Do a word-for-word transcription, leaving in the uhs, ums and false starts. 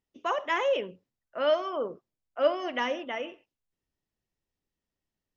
Post đấy. Ừ. Ừ, đấy, đấy.